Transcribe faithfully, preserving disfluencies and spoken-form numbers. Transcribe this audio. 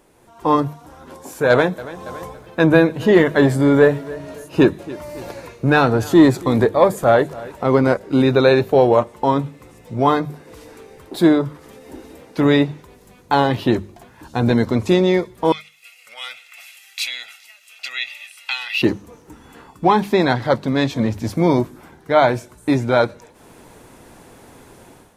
on, seven, and then here I just do the hip. Now that she is on the outside, I'm gonna lead the lady forward on one, two, three, and hip. And then we continue on one, two, three, and hip. One thing I have to mention is this move, guys, is that